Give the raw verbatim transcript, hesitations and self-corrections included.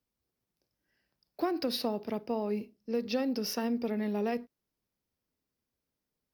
Quanto sopra, poi, leggendo sempre nella lettera